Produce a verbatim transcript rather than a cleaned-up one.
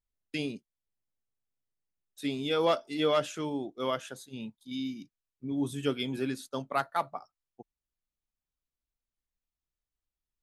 Sim, sim, e eu, a- e eu acho, eu acho assim que os videogames eles estão para acabar.